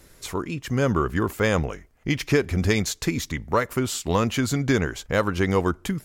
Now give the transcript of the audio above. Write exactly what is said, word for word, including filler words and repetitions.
for each member of your family. Each kit contains tasty breakfasts, lunches, and dinners, averaging over two